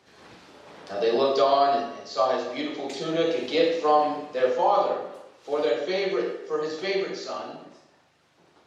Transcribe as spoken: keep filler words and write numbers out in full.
Now they looked on and saw his beautiful tunic, a gift from their father, for their favorite, for his favorite son.